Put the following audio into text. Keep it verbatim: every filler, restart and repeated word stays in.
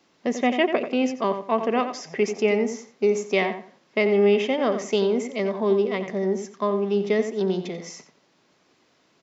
A special practice of Orthodox Christians is their veneration of saints and holy icons or religious images.